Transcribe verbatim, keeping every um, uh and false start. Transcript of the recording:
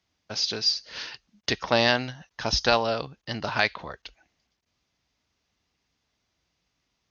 Justice, Declan, Costello, and the High Court.